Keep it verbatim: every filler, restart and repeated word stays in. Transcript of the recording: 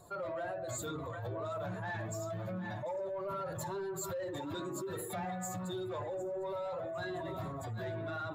A rabbit took a whole lot of hats, a whole lot of time spent looking to the facts. It took a whole lot of planning to make my